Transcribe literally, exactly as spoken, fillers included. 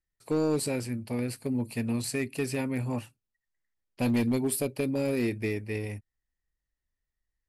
cosas, entonces como que no sé qué sea mejor. También me gusta el tema de, de, de,